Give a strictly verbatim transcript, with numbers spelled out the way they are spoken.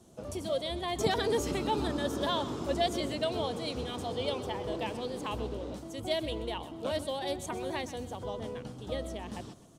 其实我今天在切换这些功能的时候，我觉得其实跟我自己平常手机用起来的感受是差不多的，直接明了，不会说哎、欸、长得太深找不到在哪，体验起来还